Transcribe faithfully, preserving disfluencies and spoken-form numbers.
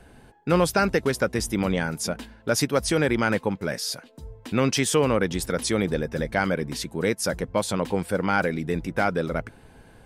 Nonostante questa testimonianza, la situazione rimane complessa. Non ci sono registrazioni delle telecamere di sicurezza che possano confermare l'identità del rapitore.